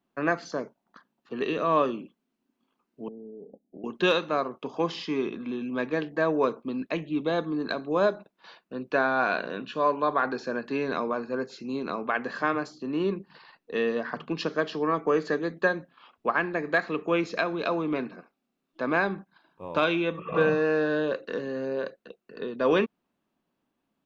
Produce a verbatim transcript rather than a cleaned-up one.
نفسك في ال إيه آي و- وتقدر تخش للمجال دوت من أي باب من الأبواب، أنت إن شاء الله بعد سنتين أو بعد ثلاث سنين أو بعد خمس سنين آه، هتكون شغال شغلانة كويسة جدا وعندك دخل كويس أوي أوي منها. تمام. اه. طيب آه، آه، آه، لو